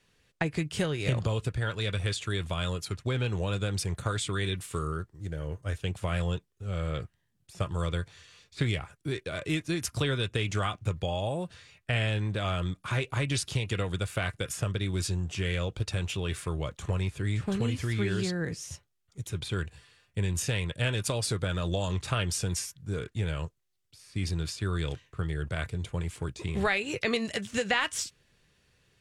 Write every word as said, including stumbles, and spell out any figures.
I could kill you. And both apparently have a history of violence with women. One of them's incarcerated for, you know, I think violent uh, something or other. So, yeah, it, it, it's clear that they dropped the ball. And um, I, I just can't get over the fact that somebody was in jail potentially for, what, twenty-three, twenty-three years? years. It's absurd and insane. And it's also been a long time since the, you know, season of Serial premiered back in twenty fourteen. Right. I mean, th- that's